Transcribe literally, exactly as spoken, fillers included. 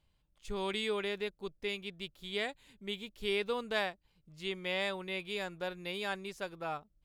छोड़ी ओड़े दे कुत्तें गी दिक्खियै मिगी खेद होंदा ऐ जे में उ'नें गी अंदर नेईं आह्‌न्नी सकदा।